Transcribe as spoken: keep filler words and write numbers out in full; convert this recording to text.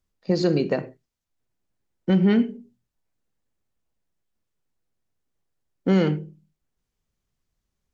Resumida. Uhum. Hum.